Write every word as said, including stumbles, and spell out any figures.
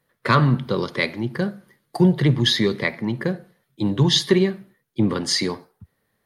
camp de la tècnica, contribució tècnica, indústria, invenció.